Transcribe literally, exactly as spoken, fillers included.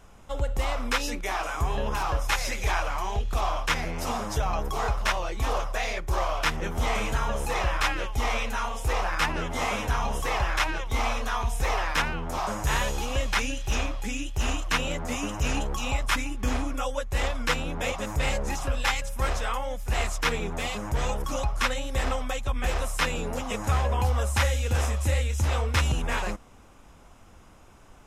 What that means? She got her own house, she got her own car. Two jobs, work hard, you a bad broad. If you ain't on, sit down. If you ain't on, sit down. If you ain't on, sit down. If you ain't on, sit down. I N D E P E N D E N T. Do you know what that mean? Baby fat, just relax, front your own flat screen. Back row, cook clean, and don't make her make a scene. When you call on a cellular, she tell you she don't need not a